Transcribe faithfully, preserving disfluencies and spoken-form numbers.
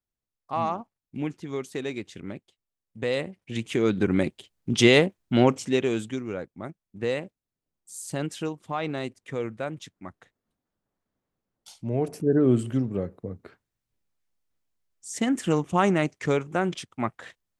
A. Multiverse'i ele geçirmek. B. Rick'i öldürmek. C. Morty'leri özgür bırakmak. D. Central Finite Curve'den çıkmak. Morty'leri özgür bırakmak. Central Finite Curve'den çıkmak.